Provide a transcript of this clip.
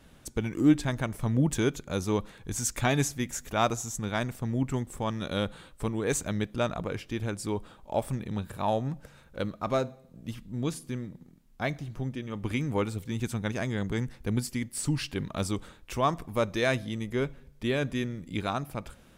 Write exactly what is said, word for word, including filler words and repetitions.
bei den Öltankern vermutet. Also es ist keineswegs klar, das ist eine reine Vermutung von, äh, von U S-Ermittlern, aber es steht halt so offen im Raum. Ähm, aber ich muss dem eigentlichen Punkt, den du bringen wolltest, auf den ich jetzt noch gar nicht eingegangen bin, da muss ich dir zustimmen. Also Trump war derjenige, der den Iran-Vertrag